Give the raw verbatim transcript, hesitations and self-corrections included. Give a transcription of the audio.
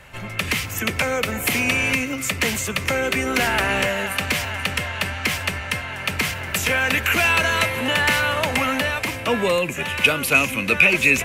Through urban fields and suburban life, turn the crowd up now. We'll never... A world which jumps out from the pages